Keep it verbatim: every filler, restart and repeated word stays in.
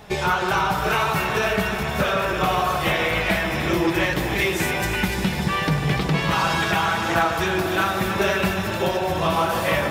I alla brander förvar det en blodrätt alla gratulanter och var